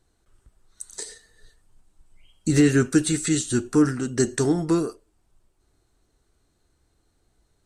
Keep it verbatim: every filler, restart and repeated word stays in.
Il est le petit-fils de Paul d'Estompes.